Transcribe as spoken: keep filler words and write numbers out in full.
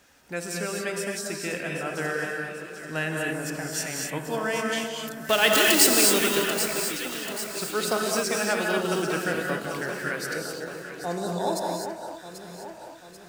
necessarily makes sense to get another lens in this kind of same focal range. But I did do something a little bit different. So first off, this is going to have a little bit of a different focal characteristic. On the wall,